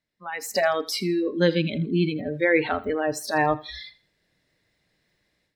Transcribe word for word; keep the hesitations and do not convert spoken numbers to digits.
lifestyle to living and leading a very healthy lifestyle.